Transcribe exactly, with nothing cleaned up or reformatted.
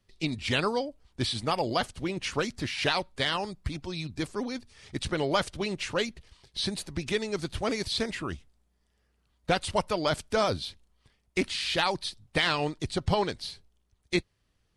in general, this is not a left-wing trait to shout down people you differ with. It's been a left-wing trait since the beginning of the twentieth century. That's what the left does. It shouts down its opponents. It